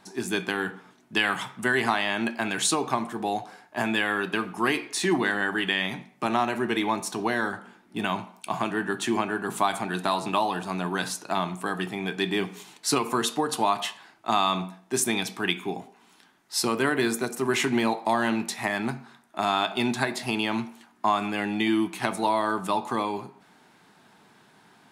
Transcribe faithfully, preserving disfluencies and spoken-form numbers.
is that they're they're very high end and they're so comfortable and they're they're great to wear every day, but not everybody wants to wear, you know, a hundred or two hundred or five hundred thousand dollars on their wrist um, for everything that they do. So for a sports watch, um, this thing is pretty cool. So there it is. That's the Richard Mille R M ten uh, in titanium on their new Kevlar Velcro